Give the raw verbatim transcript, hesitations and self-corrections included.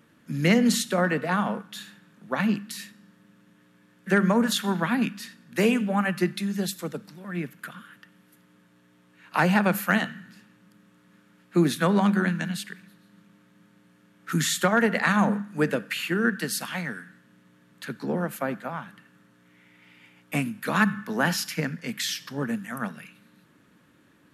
men started out right. Their motives were right. They wanted to do this for the glory of God. I have a friend who is no longer in ministry, who started out with a pure desire to glorify God. And God blessed him extraordinarily.